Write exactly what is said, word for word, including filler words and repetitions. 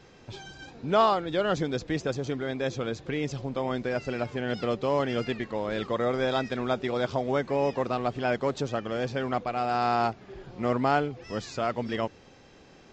No, yo no he sido un despiste, ha sido simplemente eso, el sprint, se ha juntado un momento de aceleración en el pelotón y lo típico, el corredor de delante en un látigo deja un hueco, cortan la fila de coches, o sea que lo debe ser una parada normal, pues se ha complicado.